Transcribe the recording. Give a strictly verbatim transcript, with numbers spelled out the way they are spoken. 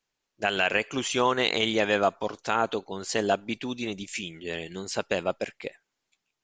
Dalla reclusione egli aveva portato con sé l'abitudine di fingere, non sapeva perché.